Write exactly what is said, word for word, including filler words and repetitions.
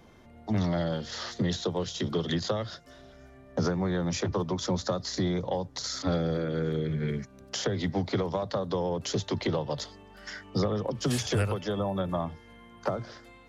w miejscowości w Gorlicach. Zajmujemy się produkcją stacji od e, trzy i pół kilowata do trzysta kilowatów. Zależy, oczywiście podzielone na... Tak?